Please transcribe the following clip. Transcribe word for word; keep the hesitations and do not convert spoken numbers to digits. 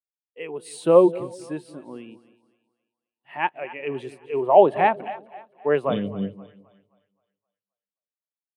it was so consistently, ha- like it was just, it was always happening. Whereas like, mm-hmm.